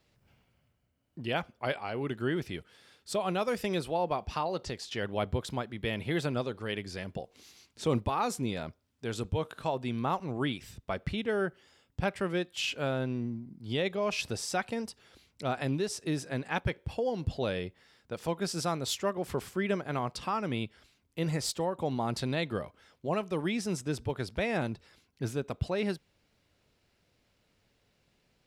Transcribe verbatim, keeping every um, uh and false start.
Yeah, I, I would agree with you. So another thing as well about politics, Jared, why books might be banned. Here's another great example. So in Bosnia, there's a book called The Mountain Wreath by Peter Petrovich uh, Njegoš the Second. Uh, and this is an epic poem play that focuses on the struggle for freedom and autonomy in historical Montenegro. One of the reasons this book is banned is that the play has